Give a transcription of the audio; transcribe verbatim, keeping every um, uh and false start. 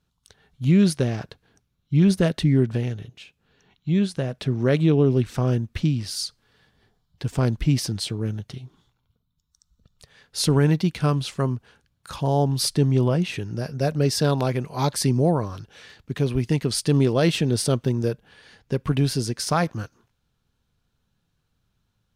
Use that. Use that to your advantage. Use that to regularly find peace, to find peace and serenity. Serenity comes from calm stimulation. That that may sound like an oxymoron because we think of stimulation as something that, that produces excitement.